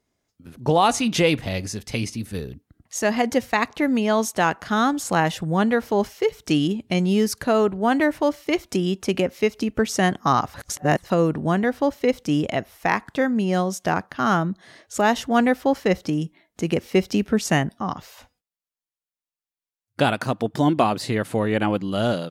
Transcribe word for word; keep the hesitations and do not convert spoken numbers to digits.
glossy JPEGs of tasty food. So head to factormeals.com slash wonderful50 and use code wonderful fifty to get fifty percent off. That's code wonderful fifty at factormeals.com slash wonderful50 to get fifty percent off. Got a couple plum bobs here for you, and I would love